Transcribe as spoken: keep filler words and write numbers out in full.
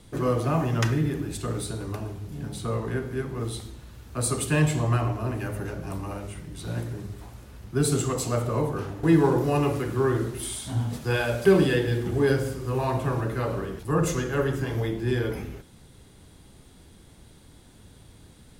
I mean, immediately started sending money. Yeah. And so it, it was a substantial amount of money. I've forgotten how much exactly. This is what's left over. We were one of the groups uh-huh. that affiliated with the long-term recovery. Virtually everything we did